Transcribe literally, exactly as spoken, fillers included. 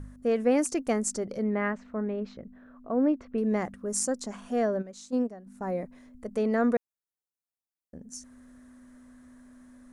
They advanced against it in mass formation, only to be met with such a hail of machine gun fire that they numbered thousands.